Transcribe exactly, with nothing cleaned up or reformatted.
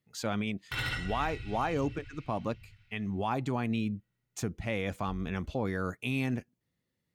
So, I mean, why why open to the public, and why do I need to pay if I'm an employer? And